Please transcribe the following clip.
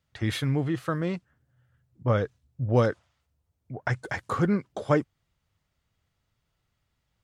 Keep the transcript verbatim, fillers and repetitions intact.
expectation movie for me. But what I I couldn't quite